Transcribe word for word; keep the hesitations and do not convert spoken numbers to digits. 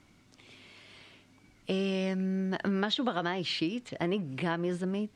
משהו ברמה האישית, אני גם יזמית.